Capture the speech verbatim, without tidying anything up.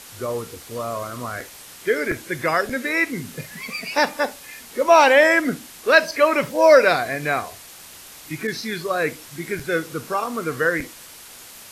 go with the flow. And I'm like, dude, it's the Garden of Eden. Come on, AIM. Let's go to Florida. And no. Because she was like, because the, the problem with a very